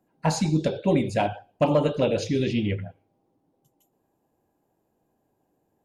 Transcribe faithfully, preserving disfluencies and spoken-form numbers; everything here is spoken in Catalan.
ha sigut actualitzat per la Declaració de Ginebra.